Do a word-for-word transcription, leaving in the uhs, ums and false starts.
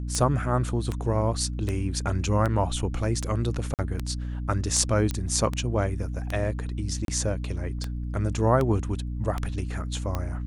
Some handfuls of grass, leaves and dry moss were placed under the faggots and disposed in such a way that the air could easily circulate, and the dry wood would rapidly catch fire.